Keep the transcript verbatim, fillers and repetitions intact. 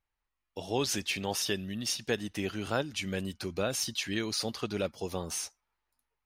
Rose est une ancienne municipalité rurale du Manitoba située au centre de la province.